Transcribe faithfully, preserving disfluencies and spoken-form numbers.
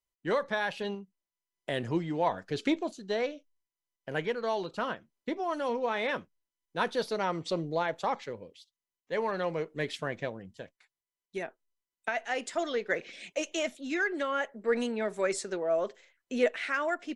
your passion, and who you are. Because people today, and I get it all the time, people want to know who I am, not just that I'm some live talk show host. They want to know what makes Frank Hellering tick. Yeah, I, I totally agree. If you're not bringing your voice to the world, you know, how are people